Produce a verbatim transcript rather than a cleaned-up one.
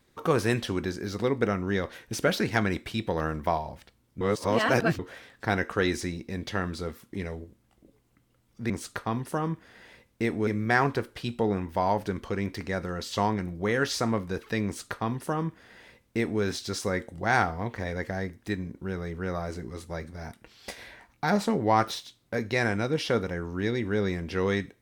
what goes into it is, is a little bit unreal, especially how many people are involved. Well, so yeah, that's but... kind of crazy in terms of, you know, things come from. It was the amount of people involved in putting together a song and where some of the things come from. It was just like, wow, okay, like I didn't really realize it was like that. I also watched, again, another show that I really, really enjoyed